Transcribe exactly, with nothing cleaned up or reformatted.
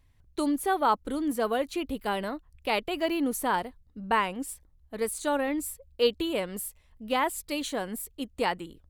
तुमचं वापरून जवळची ठिकाणं कॅटेगरीनुसार banks, restaurants, ATMs, gas stations इत्यादी.